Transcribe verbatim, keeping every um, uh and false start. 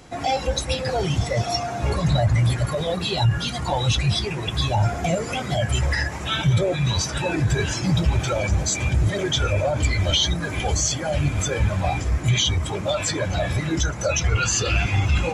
Evropski kvalitet. Kompletna ginekologija, ginekološka hirurgija, Euromedik. Udobnost, kvalitet i dugotrajnost. Villager mašine po sjajnim cenama. Više informacija na villager tačka r s.